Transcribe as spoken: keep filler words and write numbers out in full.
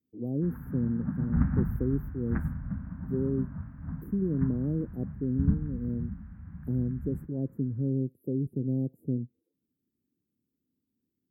life, and um, her faith was very key in my upbringing, and um, just watching her faith in action